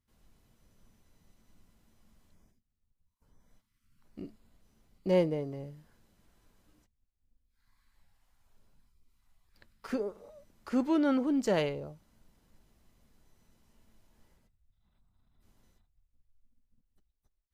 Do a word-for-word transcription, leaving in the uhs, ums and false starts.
네네네. 그, 그분은 혼자예요.